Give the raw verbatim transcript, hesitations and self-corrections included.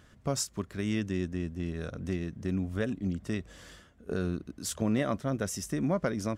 postes pour créer des, des, des, des, des nouvelles unités. Euh, ce qu'on est en train d'assister, moi par exemple,